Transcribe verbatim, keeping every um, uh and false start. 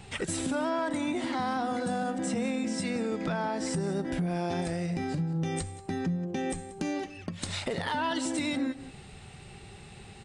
It's funny how love takes you by surprise, and I just didn't